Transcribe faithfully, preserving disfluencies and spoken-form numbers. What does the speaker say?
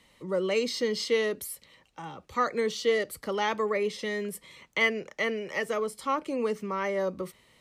relationships, uh, partnerships, collaborations. And, and as I was talking with Maya before,